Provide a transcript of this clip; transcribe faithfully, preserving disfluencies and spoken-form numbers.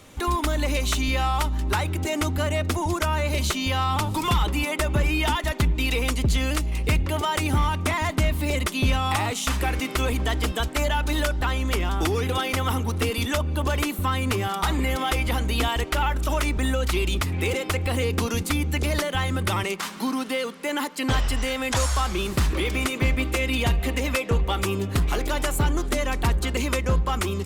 to Malaysia like तेनू करे पूरा एशिया घुमा दिए डबई आजा चिट्टी रेंज च एक बारी हाँ कह दे फिर किया ऐश कर दी तू हिदा जिदा तेरा बिलो टाइम आ ओल्ड वाइन वांगू तेरी लुक बड़ी फाइन आ अन्ने वाई जांदी यार कार्ड थोड़ी बिलो जेड़ी तेरे ते करे गुरजीत गिल राइम गाने गुरु दे उत्ते नच नच देवे डोपामीन बेबी नी बेबी तेरी अख देवे डोपामीन हल्का जा सानू तेरा टच देवे डोपामीन